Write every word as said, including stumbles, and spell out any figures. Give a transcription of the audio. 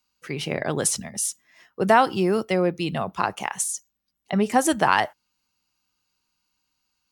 appreciate our listeners. Without you, there would be no podcast. And because of that,